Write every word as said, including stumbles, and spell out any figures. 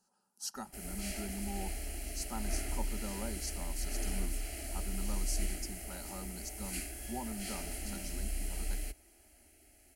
scrapping them and doing a more Spanish Copa del Rey style system of having the lower seeded team play at home, and it's done one and done essentially. You have a